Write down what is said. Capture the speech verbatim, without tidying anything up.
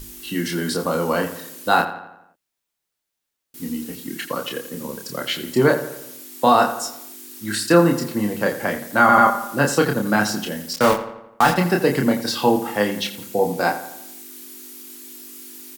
huge loser, by the way, that you need a huge budget in order to actually do it. But you still need to communicate pain. Now, let's look at the messaging. So I think that they could make this whole page perform better.